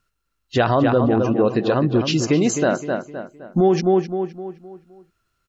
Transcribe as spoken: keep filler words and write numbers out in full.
جهان و موجودات جهان دو چیز که نیستن. موج موج موج موج موج